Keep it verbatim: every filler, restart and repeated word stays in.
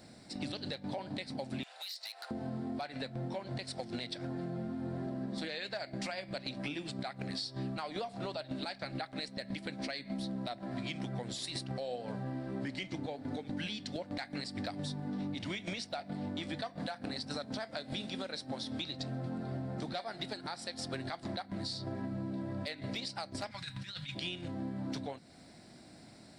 is not in the context of linguistic, but in the context of nature. So you're either a tribe that includes darkness. Now you have to know that in light and darkness there are different tribes that begin to consist or begin to co- complete what darkness becomes. It means that if you come to darkness, there's a tribe that being given responsibility to govern different assets when it comes to darkness. And these are some of the things that begin to con-